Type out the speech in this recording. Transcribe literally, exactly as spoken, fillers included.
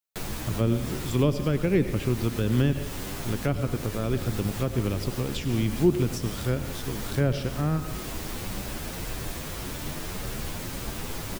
אבל זו לא הסיבה העיקרית, פשוט זה באמת לקחת את התהליך הדמוקרטי ולעשות לו איזשהו עיוות לצורכי השעה